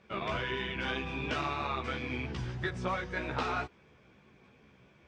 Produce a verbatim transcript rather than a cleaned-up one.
Einen Namen gezeugten hat.